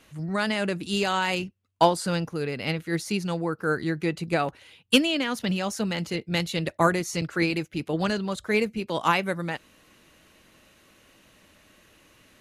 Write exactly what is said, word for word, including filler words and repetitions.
run out of E I, also included. And if you're a seasonal worker, you're good to go. In the announcement, he also meant to, mentioned artists and creative people. One of the most creative people I've ever met